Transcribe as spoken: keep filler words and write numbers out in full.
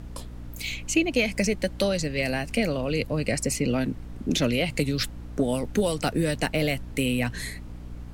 Siinäkin ehkä sitten toisen vielä, että kello oli oikeasti silloin, se oli ehkä just puol, puolta yötä elettiin ja